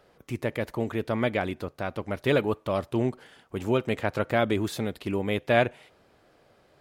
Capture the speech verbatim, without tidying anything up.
titeket konkrétan megállítottátok, mert tényleg ott tartunk, hogy volt még hátra kb. huszonöt kilométer,